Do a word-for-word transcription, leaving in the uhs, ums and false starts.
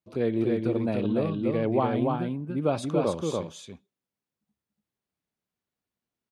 Oltre il ritornello di Rewind di Vasco Rossi.